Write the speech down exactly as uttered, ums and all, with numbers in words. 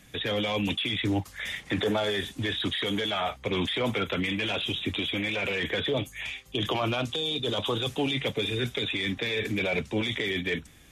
Se ha hablado muchísimo en tema de destrucción de la producción, pero también de la sustitución y la erradicación. Y el comandante de la Fuerza Pública, pues es el presidente de la República, y desde